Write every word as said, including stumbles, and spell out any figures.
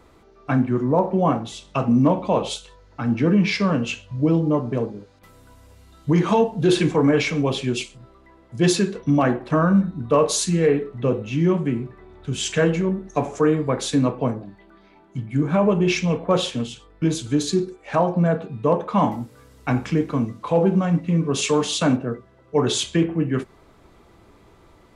and your loved ones at no cost, and your insurance will not bill you. We hope this information was useful. Visit my turn dot c a dot gov to schedule a free vaccine appointment. If you have additional questions, please visit health net dot com and click on COVID nineteen Resource Center or speak with your